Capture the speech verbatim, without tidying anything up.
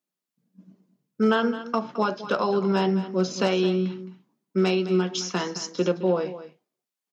None of what the old man was saying made much sense to the boy.